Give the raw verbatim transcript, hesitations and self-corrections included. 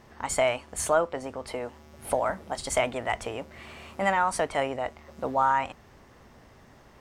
I say the slope is equal to four. Let's just say I give that to you. And then I also tell you that the y